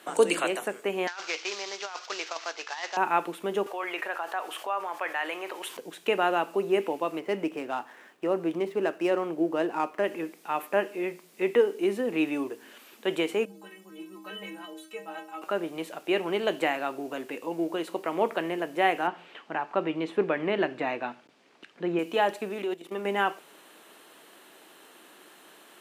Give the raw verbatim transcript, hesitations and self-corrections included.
आपको दिखाता देख सकते हैं आप। जैसे ही मैंने जो आपको लिफाफा दिखाया था, आप उसमें जो कोड लिख रखा था उसको आप वहाँ पर डालेंगे तो उस उसके बाद आपको ये पॉपअप मैसेज दिखेगा, your business will appear on Google after it after it it is reviewed. तो जैसे ही गूगल इनको रिव्यू कर लेगा उसके बाद आपका बिजनेस अपीयर होने लग जाएगा गूगल पे, और गूगल इसको प्रमोट करने लग जाएगा और आपका बिजनेस फिर बढ़ने लग जाएगा। तो ये थी आज की वीडियो जिसमें मैंने आप